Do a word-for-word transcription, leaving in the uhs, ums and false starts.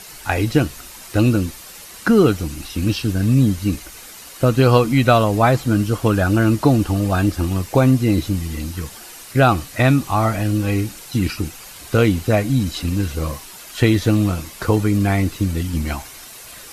癌症等等各种形式的逆境。到最后遇到了 Weissman 之后，两个人共同完成了关键性的研究，让 M R N A 技术得以在疫情的时候催生了 COVID 十九 的疫苗。